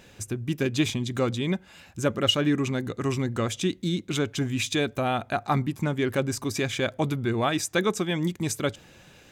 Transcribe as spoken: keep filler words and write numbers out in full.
bite dziesięć godzin, zapraszali różnego, różnych gości i rzeczywiście ta ambitna, wielka dyskusja się odbyła i z tego co wiem nikt nie stracił